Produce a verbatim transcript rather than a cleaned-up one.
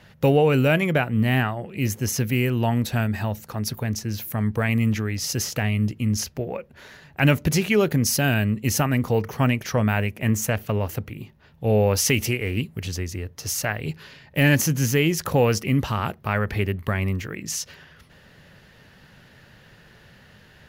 But what we're learning about now is the severe long-term health consequences from brain injuries sustained in sport. And of particular concern is something called chronic traumatic encephalopathy, or C T E, which is easier to say. And it's a disease caused in part by repeated brain injuries.